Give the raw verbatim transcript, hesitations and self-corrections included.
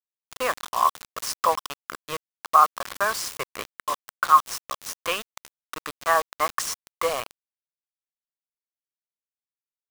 Firehawk was going to hear about the first fitting of the council's date to be held next day.